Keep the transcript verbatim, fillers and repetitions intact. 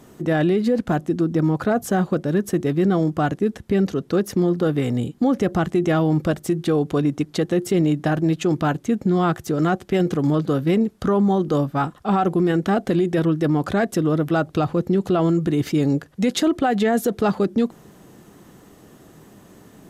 De alegeri, Partidul Democrat s-a hotărât să devină un partid pentru toți moldovenii. Multe partide au împărțit geopolitic cetățenii, dar niciun partid nu a acționat pentru moldoveni pro-Moldova, a argumentat liderul democraților Vlad Plahotniuc la un briefing. De ce îl plagiază Plahotniuc?